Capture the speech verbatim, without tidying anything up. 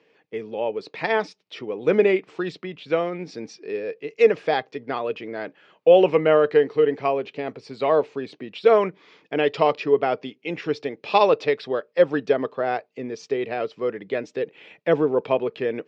A law was passed to eliminate free speech zones, and in effect acknowledging that all of America, including college campuses, are a free speech zone. And I talked to you about the interesting politics where every Democrat in the state house voted against it. Every Republican